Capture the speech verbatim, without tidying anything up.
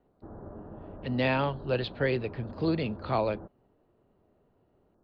And now let us pray the concluding collect.